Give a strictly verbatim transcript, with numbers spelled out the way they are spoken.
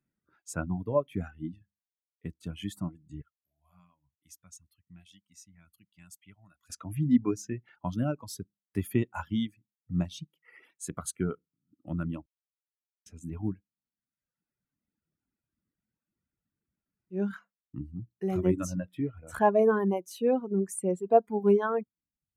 C'est un endroit où tu arrives et tu as juste envie de dire « Waouh, il se passe un truc magique ici, il y a un truc qui est inspirant, on a presque envie d'y bosser. » En général, quand cet effet arrive magique, c'est parce qu'on a mis en ça se déroule. Mmh. La Travailler nat- dans la nature, alors. Travailler dans la nature, donc c'est, c'est pas pour rien